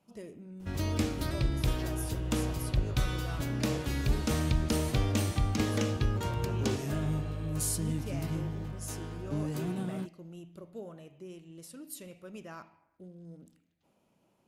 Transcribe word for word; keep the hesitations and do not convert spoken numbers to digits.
Il medico mi propone delle soluzioni e poi mi dà un,